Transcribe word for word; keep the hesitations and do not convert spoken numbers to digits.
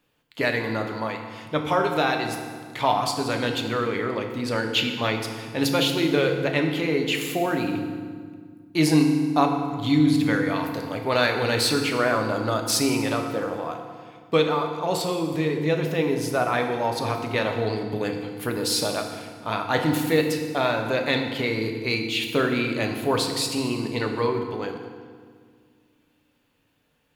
getting another mic. Now, part of that is cost, as I mentioned earlier. Like, these aren't cheap mics, and especially the, the M K H forty isn't up used very often. Like, when I when I search around, I'm not seeing it up there a lot. But uh, also, the, the other thing is that I will also have to get a whole new blimp for this setup. Uh, I can fit uh, the M K H thirty and four sixteen in a Rode blimp,